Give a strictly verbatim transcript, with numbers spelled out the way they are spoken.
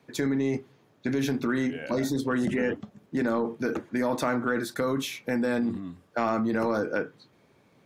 too many Division three yeah, places where you get, you know, the the all time greatest coach, and then, mm-hmm. um, you know, a, a